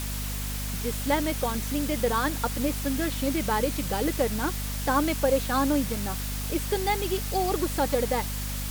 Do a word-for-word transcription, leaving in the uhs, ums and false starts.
जिसलै में कौंसलिंग दे दुरान अपने संघर्शें दे बारे च गल्ल करनां तां में परेशान होई जन्नां। इस कन्नै मिगी होर गुस्सा चढ़दा ऐ।